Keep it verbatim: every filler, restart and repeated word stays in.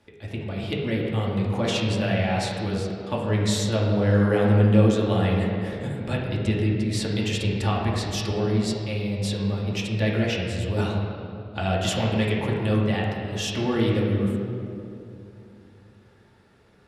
I think my hit rate on the questions that I asked was hovering somewhere around the Mendoza line, but it did lead to some interesting topics and stories and some uh, interesting digressions as well. I uh, just wanted to make a quick note that the story that we were